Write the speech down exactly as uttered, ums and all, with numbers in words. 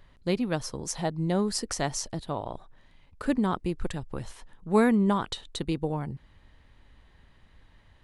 Lady Russell's had no success at all, could not be put up with, were not to be borne.